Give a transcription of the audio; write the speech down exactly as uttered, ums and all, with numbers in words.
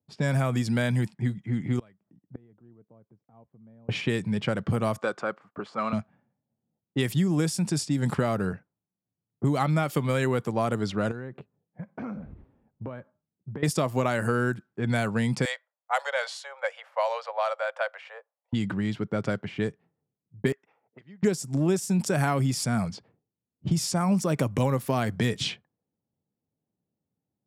understand how these men who who who, who like they agree with like this alpha male shit and they try to put off that type of persona. If you listen to Steven Crowder, who I'm not familiar with a lot of his rhetoric, but based off what I heard in that Ring tape, I'm gonna assume that he follows a lot of that type of shit. He agrees with that type of shit. But if you just listen to how he sounds, he sounds like a bona fide bitch.